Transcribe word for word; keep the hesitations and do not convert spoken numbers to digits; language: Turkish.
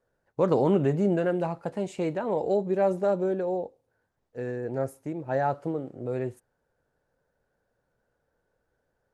Bu arada onu dediğin dönemde hakikaten şeydi ama o biraz daha böyle o e, nasıl diyeyim hayatımın böyle